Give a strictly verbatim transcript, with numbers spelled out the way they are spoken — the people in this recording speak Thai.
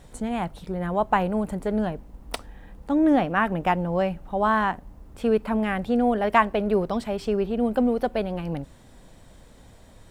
ฉันยังแอบคิดเลยนะว่าไปนู่นฉันจะเหนื่อยต้องเหนื่อยมากเหมือนกันนะเว้ยเพราะว่าชีวิตทำงานที่นู่นแล้วการเป็นอยู่ต้องใช้ชีวิตที่นู่นก็ไม่รู้จะเป็นยังไงเหมือน